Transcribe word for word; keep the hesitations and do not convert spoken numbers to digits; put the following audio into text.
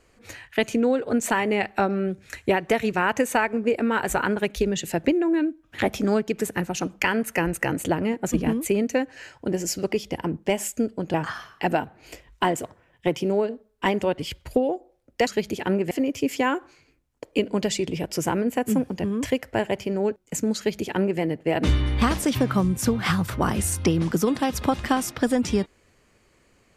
Retinol und seine ähm, ja, Derivate, sagen wir immer, also andere chemische Verbindungen. Retinol gibt es einfach schon ganz, ganz, ganz lange, also mhm. Jahrzehnte. Und es ist wirklich der am besten unter ever. Also Retinol eindeutig pro, das richtig angewendet, definitiv ja, in unterschiedlicher Zusammensetzung. Mhm. Und der Trick bei Retinol, es muss richtig angewendet werden. Herzlich willkommen zu Healthwise, dem Gesundheitspodcast, präsentiert